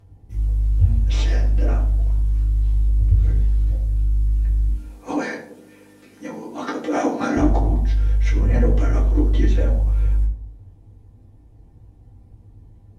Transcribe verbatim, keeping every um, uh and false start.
scendere acqua. Vabbè, andiamo a capire la cruz, suoniamo per la cruz, siamo